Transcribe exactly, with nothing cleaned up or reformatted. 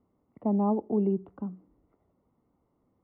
канал улитка